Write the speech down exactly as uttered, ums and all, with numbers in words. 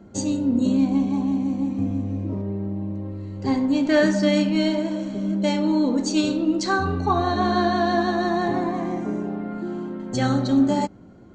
新年，贪念的岁月被无情偿还，骄纵的